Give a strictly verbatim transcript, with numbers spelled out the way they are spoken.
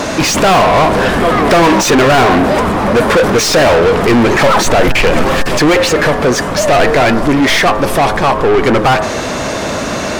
You start dancing around the, the cell in the cop station, to which the coppers started going, will you shut the fuck up or we're going to back...